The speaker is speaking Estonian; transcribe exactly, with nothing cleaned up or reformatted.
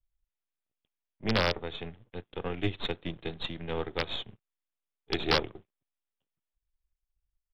Mina arvasin, et tal on lihtsalt intensiivne orgasm. Esialgu.